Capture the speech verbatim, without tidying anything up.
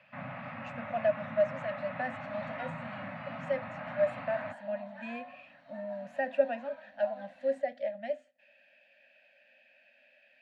Je peux prendre l'approximation, ça me gêne pas. Ce qui m'intéresse, c'est le concept, tu vois, c'est pas forcément l'idée ou ça. Tu vois, par exemple, avoir un faux sac Hermès,